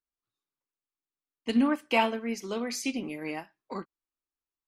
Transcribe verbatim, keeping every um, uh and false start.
The north gallery's lower seating area, or